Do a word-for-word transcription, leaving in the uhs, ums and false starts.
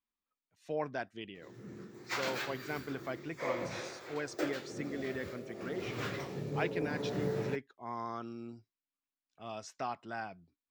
for that video. So for example, if I click on O S P F single area configuration, I can actually click on uh, start lab.